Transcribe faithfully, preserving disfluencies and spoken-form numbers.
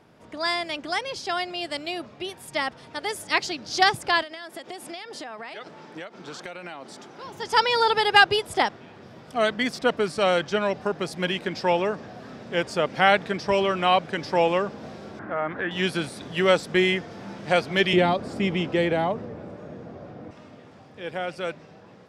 Glenn, and Glenn is showing me the new Beat Step. Now this actually just got announced at this NAMM show, right? Yep, yep, just got announced. Cool, so tell me a little bit about Beat Step. All right, Beat Step is a general purpose MIDI controller. It's a pad controller, knob controller. Um, it uses U S B, has MIDI out, C V gate out. It has a